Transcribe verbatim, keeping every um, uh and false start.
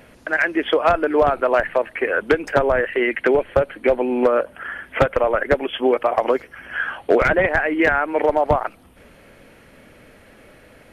أنا عندي سؤال للوالدة الله يحفظك. بنتها الله يحييك توفت قبل فترة، قبل أسبوع طال عمرك، وعليها أيام من رمضان.